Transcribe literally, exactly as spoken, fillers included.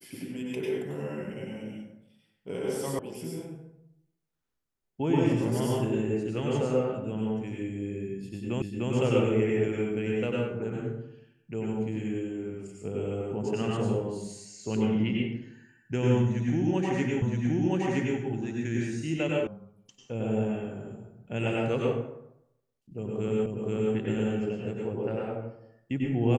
filmer quelqu'un euh, euh, sans compliquer ça? Oui, justement, c'est c'est donc ça. Donc, euh, c'est donc, c'est donc ça le, le véritable problème. Donc, euh, euh, concernant son, son idée. Donc, du coup, moi, je lui ai, du coup, moi, je lui ai proposé que s'il a euh, un laptop, donc, euh, donc euh, un ordinateur portable, il pourra